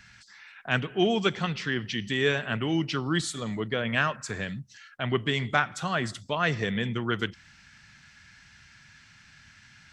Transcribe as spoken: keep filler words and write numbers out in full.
And all the country of Judea and all Jerusalem were going out to him and were being baptized by him in the river